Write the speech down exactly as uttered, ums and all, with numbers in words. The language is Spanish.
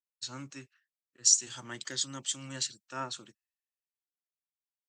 interesante. Este, Jamaica es una opción muy acertada, sobre